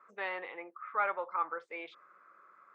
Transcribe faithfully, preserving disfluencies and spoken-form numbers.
It's been an incredible conversation.